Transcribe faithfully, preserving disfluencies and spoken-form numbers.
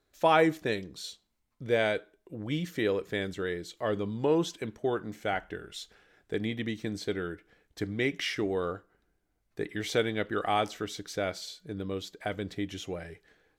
five things that we feel at FansRaise are the most important factors that need to be considered to make sure that you're setting up your odds for success in the most advantageous way